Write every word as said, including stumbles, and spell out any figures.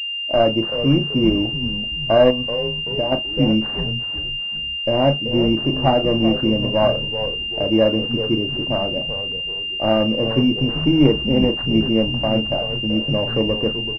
agitici and Baptist at the Chicago Museum of Art, uh, the Art Institute of Chicago. Um, and so you can see it in its museum context, and you can also look at